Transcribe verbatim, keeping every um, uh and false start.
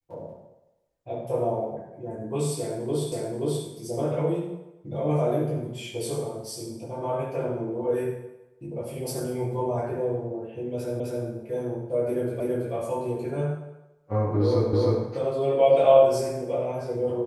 حتى لو يعني بص يعني بص يعني بص كنت زمان قوي، من اول ما اتعلمت ما كنتش بسوقها، بس انت فاهم عارف انت لما اللي هو ايه، يبقى في مثلا يوم الجمعه كده ورايحين مثلا مكان وبتاع، الدنيا بتبقى الدنيا بتبقى فاضيه كده، اه اللي هو اللي هو بالظبط. كنت انا صغير بقعد اقعد ازن بقى انا عايز اجرب